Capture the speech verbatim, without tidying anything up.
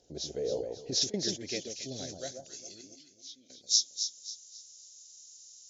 Miss Vale. His fingers began to fly rapidly in silence.